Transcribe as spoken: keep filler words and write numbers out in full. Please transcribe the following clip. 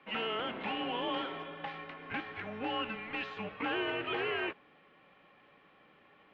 Yeah, go on, if you wanted me so badly.